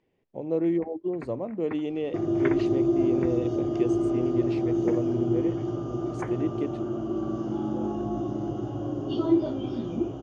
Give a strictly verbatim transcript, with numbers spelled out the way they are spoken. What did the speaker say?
Onlar üye olduğun zaman böyle yeni gelişmekte, yeni efendim piyasası yeni gelişmekte olan ürünleri listeleyip getiriyor.